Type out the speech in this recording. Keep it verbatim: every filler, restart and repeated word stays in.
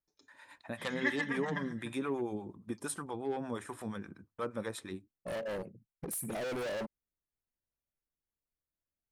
احنا كان اللي يغيب يوم بيجيله بيتصلوا بابوه وامه يشوفوا من الواد ما جاش ليه. اه بس ده حاجه ليها